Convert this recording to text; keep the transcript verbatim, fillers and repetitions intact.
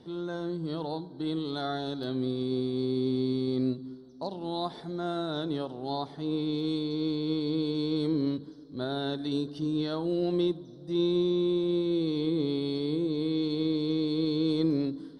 لله رب العالمين الرحمن الرحيم مالك يوم الدين